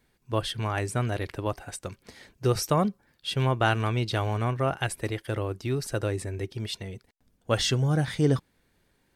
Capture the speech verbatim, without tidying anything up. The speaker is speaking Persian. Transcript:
با شما عزیزان در ارتباط هستم. دوستان، شما برنامه جوانان را از طریق رادیو صدای زندگی میشنوید و شما را خیلی